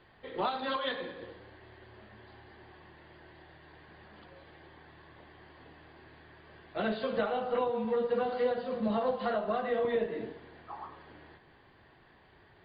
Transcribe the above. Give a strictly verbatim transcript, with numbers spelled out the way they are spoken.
وهذه رؤيتي. أنا شفت على أسرة ومرتبات قيادة، شفت محافظة حلب، وهذه هويتي.